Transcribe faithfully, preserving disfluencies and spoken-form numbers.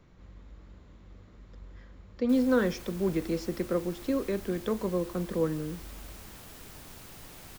ты не знаешь что будет если ты пропустил эту итоговую контрольную